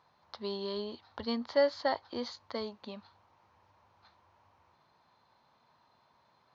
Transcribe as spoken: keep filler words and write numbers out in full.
принцесса из тайги